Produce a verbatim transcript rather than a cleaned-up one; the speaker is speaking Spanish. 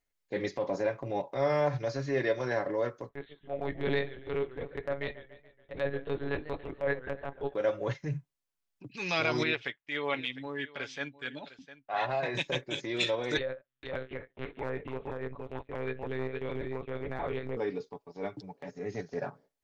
que mis papás eran como, ah, no sé si deberíamos dejarlo ver porque Es como muy violento, pero creo que también en ese entonces el control parental tampoco era muy, No era muy muy, efectivo ni muy presente, ¿no? ajá, exacto, sí, uno ve, ya, ya, ya, ya, ya, de tiempo, de cosas que a veces no le dio, yo le digo que no había, y los papás eran como que así se enteraban.